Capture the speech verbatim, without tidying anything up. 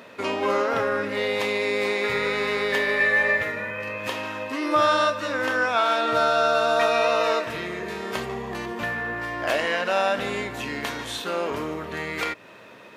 were here. Mother, I love you, and I need you so dear.